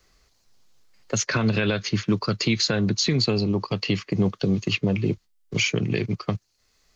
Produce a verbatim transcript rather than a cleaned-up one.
Das kann relativ lukrativ sein, beziehungsweise lukrativ genug, damit ich mein Leben schön leben kann.